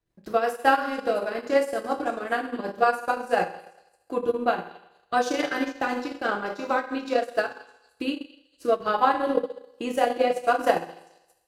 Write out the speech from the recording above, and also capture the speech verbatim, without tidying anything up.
द्वास्ता हे दोगांचे समप्रमाणान म्हत्व आसपाक जाय कुटुंबान अशें आनी तांची कामाची वांटणी जी आसता ती स्वभावानुरूप ही जाल्ली आसपाक जाय.